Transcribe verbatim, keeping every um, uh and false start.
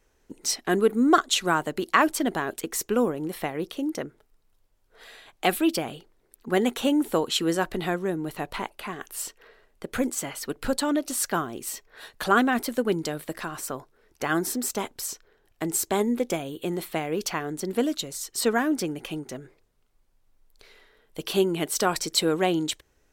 and would much rather be out and about exploring the fairy kingdom. Every day, when the king thought she was up in her room with her pet cats, the princess would put on a disguise, climb out of the window of the castle, down some steps, and spend the day in the fairy towns and villages surrounding the kingdom. The king had started to arrange